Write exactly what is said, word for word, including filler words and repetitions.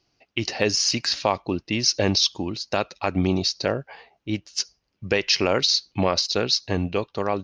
It has six faculties and schools that administer its bachelor's, master's, and doctoral